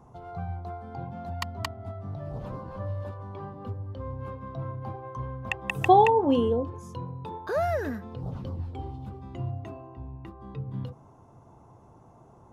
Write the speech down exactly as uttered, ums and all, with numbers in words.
Four wheels. Ah.